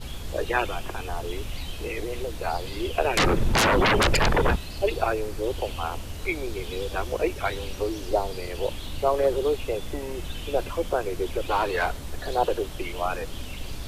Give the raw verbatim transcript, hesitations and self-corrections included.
ရတာဌာနတွေနေရင်းလောက်တာတွေအဲ့ဒါတွေအဲ့ဒီအာယုံစိုးပုံမှာပြည်မိနေတယ်ဒါမှမဟုတ်အဲ့အာယုံစိုးကြီးရောင်းနေပေါ့ရောင်းနေဆိုလို့ရှိရင်သူကထောက်ပံ့နေတဲ့ကြသားတွေကခဏတည်းတည်သွားတယ်